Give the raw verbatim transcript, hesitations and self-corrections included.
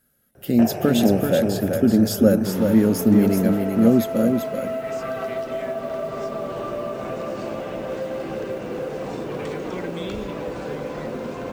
Kane's personal effects, including Sled, reveals the meaning of Rosebud.